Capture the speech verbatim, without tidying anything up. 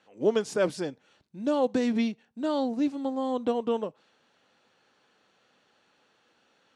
A woman steps in. No, baby. No, leave him alone. Don't, don't, don't.